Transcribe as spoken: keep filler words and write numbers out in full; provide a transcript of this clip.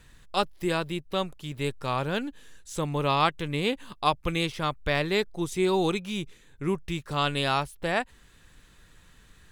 हत्या दी धमकी दे कारण सम्राट ने अपने शा पैह्‌लें कुसै होर गी रुट्टी खाने आस्तै